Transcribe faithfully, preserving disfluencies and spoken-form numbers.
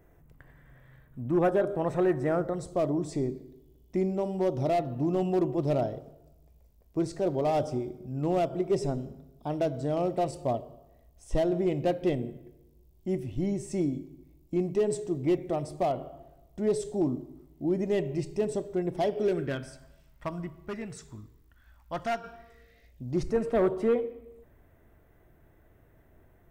দু হাজার পনেরো সালের জেনারেল ট্রান্সফার রুলসের তিন নম্বর ধারার দু নম্বর উপধারায় পরিষ্কার বলা আছে, no application under general transfer shall be entertain if he she intends to get transferred to a school within a distance of twenty-five kilometers from the present school। অর্থাৎ ডিস্টেন্সটা হচ্ছে